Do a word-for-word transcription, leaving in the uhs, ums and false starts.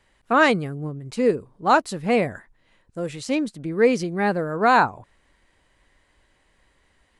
Fine young woman, too. Lots of hair, though she seems to be raising rather a row.